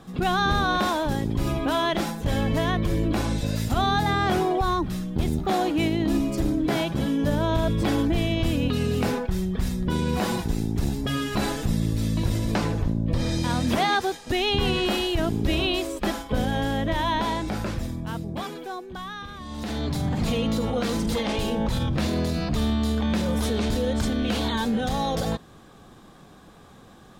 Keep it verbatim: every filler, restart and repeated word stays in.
Broad, but it's a hurting. All I want is for you to make love to me. I'll never be your beast, but I'm, I've walked on mine. I hate the world today. You're so good to me, I know that.